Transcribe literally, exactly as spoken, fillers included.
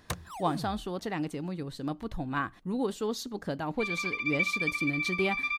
网上说这两个节目有什么不同嘛？如果说势不可挡或者是原始的体能之巅，